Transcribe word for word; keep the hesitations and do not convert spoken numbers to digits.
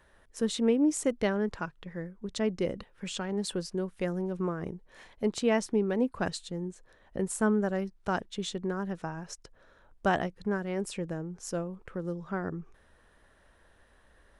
So she made me sit down and talk to her, which I did, for shyness was no failing of mine, and she asked me many questions, and some that I thought she should not have asked, but I could not answer them, so 'twere little harm.